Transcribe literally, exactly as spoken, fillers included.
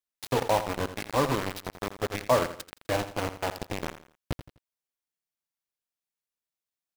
so often that the arborist for the art downtown Pasadena.